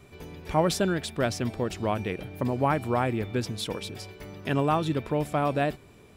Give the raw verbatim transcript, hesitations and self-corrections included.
PowerCenter Express imports raw data from a wide variety of business sources and allows you to profile that